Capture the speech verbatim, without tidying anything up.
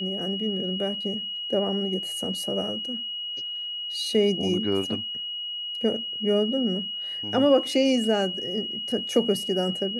Yani bilmiyorum, belki devamını getirsem sarardı. Şey Onu değil tam. gördüm. Gö- gördün mü? Hı hı. Ama bak şeyi izlerdi. e, ta- çok eskiden tabii.